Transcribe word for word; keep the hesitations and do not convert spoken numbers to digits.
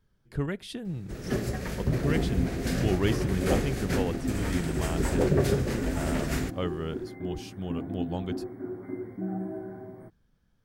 Corrections. Well, the correction more recently, I think the volatility in the market um, over a more, more, more longer term.